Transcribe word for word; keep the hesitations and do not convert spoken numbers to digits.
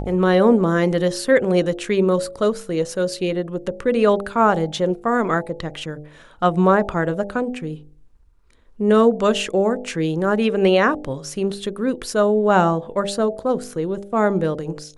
In my own mind, it is certainly the tree most closely associated with the pretty old cottage and farm architecture of my part of the country. No bush or tree, not even the apple, seems to group so well or so closely with farm buildings.